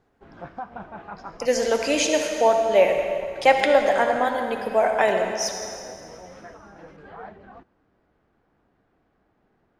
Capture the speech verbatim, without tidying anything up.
It is the location of Port Blair, capital of the Andaman and Nicobar Islands.